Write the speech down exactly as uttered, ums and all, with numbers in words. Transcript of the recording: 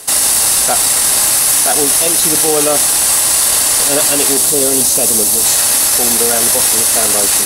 That, that will empty the boiler and, and it will clear any sediment that's formed around the bottom of the foundation.